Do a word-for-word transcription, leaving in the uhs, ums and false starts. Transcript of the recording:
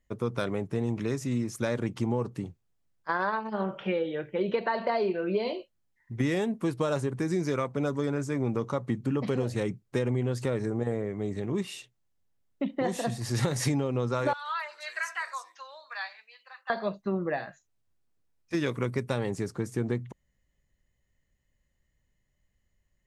totalmente en inglés y es la de Ricky Morty. Ah, ok, ok. ¿Y qué tal te ha ido? ¿Bien? Bien, pues para serte sincero, apenas voy en el segundo capítulo, pero sí hay términos que a veces me, me dicen, uy, uy, así no, no No, sabía. es mientras te acostumbras, es mientras te acostumbras. Sí, yo creo que también sí es cuestión de